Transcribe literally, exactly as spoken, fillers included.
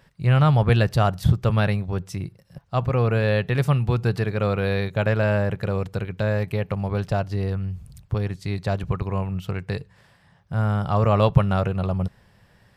என்னன்னா மொபைலில் சார்ஜ் சுத்தமாக இறங்கி போச்சு. அப்புறம் ஒரு டெலிஃபோன் பூத் வச்சுருக்கிற ஒரு கடையில் இருக்கிற ஒருத்தர்கிட்ட கேட்டோம், மொபைல் சார்ஜு போயிடுச்சு, சார்ஜ் போட்டுக்கிறோம் அப்படின்னு சொல்லிட்டு. அவரும் அலோவ் பண்ணார் நல்ல மனு.